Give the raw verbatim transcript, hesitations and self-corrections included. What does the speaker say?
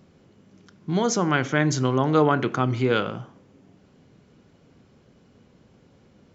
Most of my friends no longer want to come here